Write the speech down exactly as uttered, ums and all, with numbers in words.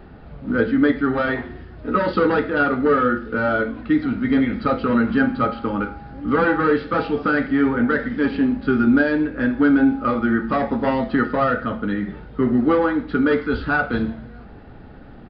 as you make your way. I'd also like to add a word, uh, Keith was beginning to touch on it, and Jim touched on it. Very, very special thank you and recognition to the men and women of the Ripalpa Volunteer Fire Company who were willing to make this happen